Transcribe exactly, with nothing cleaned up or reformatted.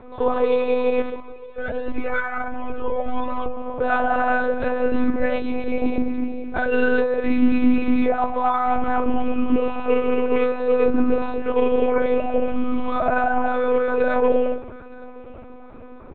غير فليعبدوا رب هذا البيت الذي أطعمهم من جوع وآمنهم